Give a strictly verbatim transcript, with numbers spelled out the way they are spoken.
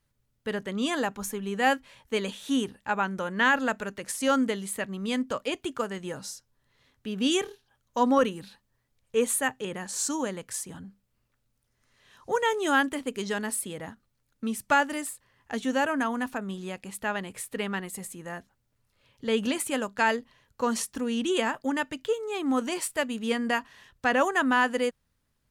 pero tenían la posibilidad de elegir abandonar la protección del discernimiento ético de Dios. Vivir o morir. Esa era su elección. Un año antes de que yo naciera, mis padres ayudaron a una familia que estaba en extrema necesidad. La iglesia local construiría una pequeña y modesta vivienda para una madre